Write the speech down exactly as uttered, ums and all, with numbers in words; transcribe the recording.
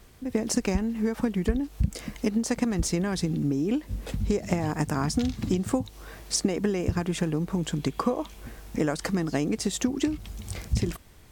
vil vi altid gerne høre fra lytterne. Enten så kan man sende os en mail. Her er adressen info snabel-a radio shalom punktum d k, eller også kan man ringe til studiet til